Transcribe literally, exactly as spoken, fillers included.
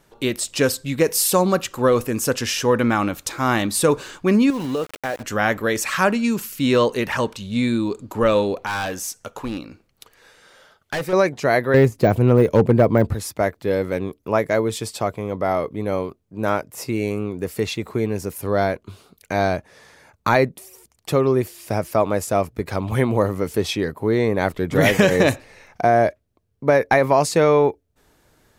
It's just, you get so much growth in such a short amount of time. So when you look at Drag Race, how do you feel it helped you grow as a queen? I feel like Drag Race definitely opened up my perspective. And like I was just talking about, you know, not seeing the fishy queen as a threat. Uh, I f- totally f- have felt myself become way more of a fishier queen after Drag Race. uh, but I've also...